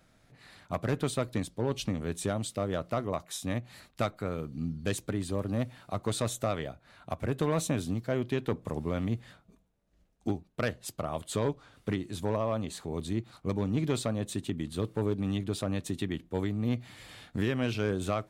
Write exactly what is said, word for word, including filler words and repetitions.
A preto sa k tým spoločným veciam stavia tak laxne, tak bezprízorne, ako sa stavia. A preto vlastne vznikajú tieto problémy pre správcov pri zvolávaní schôdzi, lebo nikto sa necíti byť zodpovedný, nikto sa necíti byť povinný. Vieme, že zákon